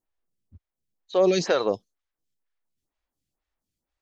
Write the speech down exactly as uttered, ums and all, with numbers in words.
Solo hay cerdo.